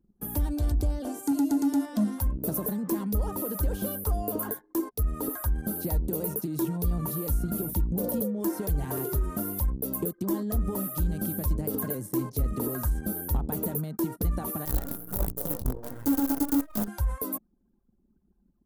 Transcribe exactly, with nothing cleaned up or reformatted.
A minha delicinha tá sofrendo de amor quando o teu chegou. Dia dois de junho é um dia assim que eu fico muito emocionado. Eu tenho uma Lamborghini aqui pra te dar de presente. Dia dois, um apartamento em frente à praia.